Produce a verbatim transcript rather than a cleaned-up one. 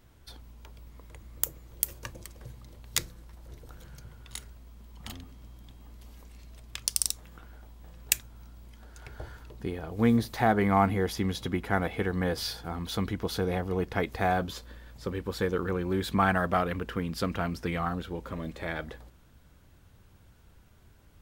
The uh, Wings tabbing on here seems to be kind of hit or miss. Um, some people say they have really tight tabs. Some people say they're really loose. Mine are about in between. Sometimes the arms will come untabbed.